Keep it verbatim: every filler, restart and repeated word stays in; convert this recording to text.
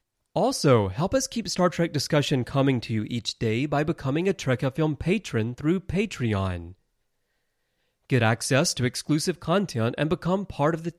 Also, help us keep Star Trek discussion coming to you each day by becoming a Trek F M patron through Patreon. Get access to exclusive content and become part of the